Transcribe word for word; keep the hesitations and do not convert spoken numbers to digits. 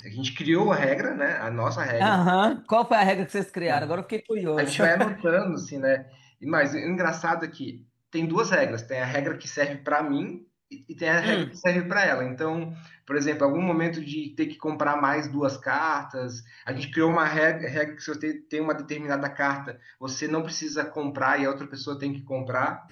A gente criou a regra, né? A nossa regra. Aham. Qual foi a regra que vocês criaram? Agora eu fiquei curioso. A gente vai anotando, assim, né? Mas o engraçado é que tem duas regras. Tem a regra que serve para mim e tem a regra hum. que serve para ela. Então, por exemplo, algum momento de ter que comprar mais duas cartas, a gente criou uma regra, regra que se você tem uma determinada carta, você não precisa comprar e a outra pessoa tem que comprar.